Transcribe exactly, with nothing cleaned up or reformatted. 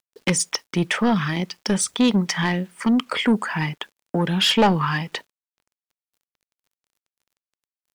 ist die Torheit das Gegenteil von Klugheit oder Schlauheit.